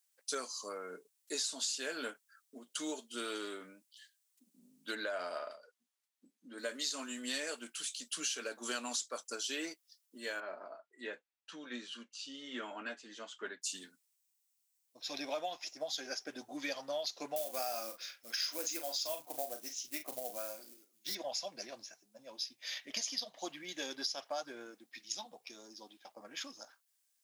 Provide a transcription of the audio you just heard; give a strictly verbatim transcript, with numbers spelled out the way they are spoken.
acteur euh, essentiel autour de, de, la, de la mise en lumière de tout ce qui touche à la gouvernance partagée et à, et à tous les outils en, en intelligence collective. Donc, on est vraiment effectivement sur les aspects de gouvernance, comment on va choisir ensemble, comment on va décider, comment on va vivre ensemble, d'ailleurs, d'une certaine manière aussi. Et qu'est-ce qu'ils ont produit de, de sympa de, depuis dix ans? Donc, euh, ils ont dû faire pas mal de choses. Hein.